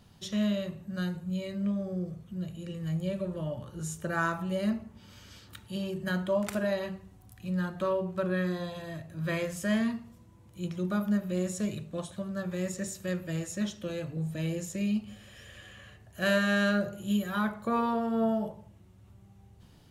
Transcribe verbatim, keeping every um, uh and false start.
na njenu ili na njegovo zdravlje i na dobre i na dobre veze i ljubavne veze i poslovne veze, sve veze što je u vezi. E, I ako